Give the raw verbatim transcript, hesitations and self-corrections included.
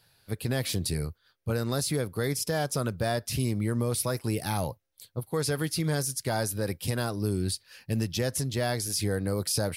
a connection to. But unless you have great stats on a bad team, you're most likely out. Of course, every team has its guys that it cannot lose, and the Jets and Jags this year are no exception.